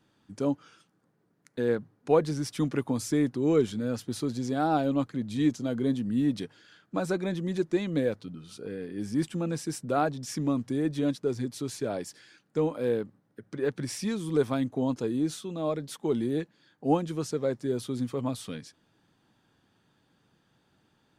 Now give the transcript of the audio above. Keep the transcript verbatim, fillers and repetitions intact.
Então, é, pode existir um preconceito hoje, né? As pessoas dizem, ah, eu não acredito na grande mídia. Mas a grande mídia tem métodos. É, existe uma necessidade de se manter diante das redes sociais. Então, é, é preciso levar em conta isso na hora de escolher onde você vai ter as suas informações.